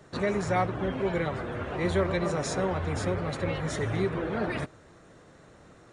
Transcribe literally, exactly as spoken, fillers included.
Realizado com o programa, desde a organização, a atenção que nós temos recebido.